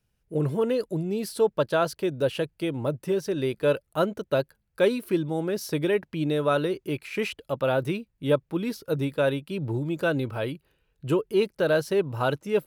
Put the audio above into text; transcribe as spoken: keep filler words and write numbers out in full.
उन्होंने उन्नीस सौ पचास के दशक के मध्य से लेकर अंत तक कई फ़िल्मों में सिगरेट पीने वाले एक शिष्ट अपराधी या पुलिस अधिकारी की भूमिका निभाई, जो एक तरह से भारतीय